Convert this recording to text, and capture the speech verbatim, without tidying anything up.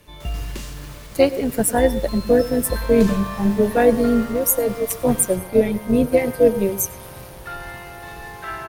Tate emphasized the importance of reading and providing lucid responses during media interviews.